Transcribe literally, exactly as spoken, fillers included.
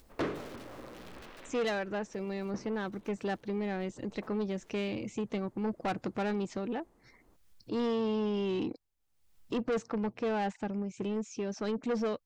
Sí, la verdad estoy muy emocionada porque es la primera vez, entre comillas, que sí tengo como un cuarto para mí sola y, y pues como que va a estar muy silencioso, incluso